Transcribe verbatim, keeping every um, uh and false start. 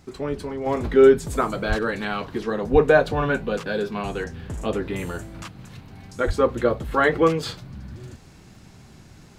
The twenty twenty-one goods, it's not in my bag right now because we're at a wood bat tournament, but that is my other, other gamer. Next up, we got the Franklins.